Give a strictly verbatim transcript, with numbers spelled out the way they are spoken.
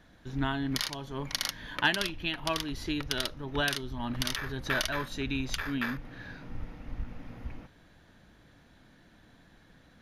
It's not in the puzzle. I know you can't hardly see the, the letters on here because it's an L C D screen.